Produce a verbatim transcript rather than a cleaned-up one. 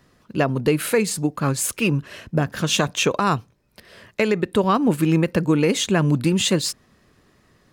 לעמודי פייסבוק העוסקים בהכחשת שואה. אלה בתורה מובילים את הגולש לעמודים של